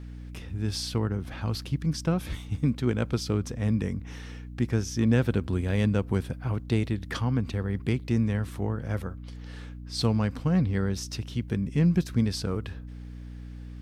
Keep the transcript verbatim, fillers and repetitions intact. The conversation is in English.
this sort of housekeeping stuff into an episode's ending, because inevitably I end up with outdated commentary baked in there forever. So my plan here is to keep an in-between episode